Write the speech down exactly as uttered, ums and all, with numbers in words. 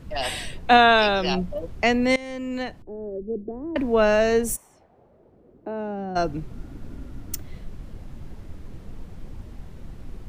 Yes, Um, exactly. and then, uh, the bad was, um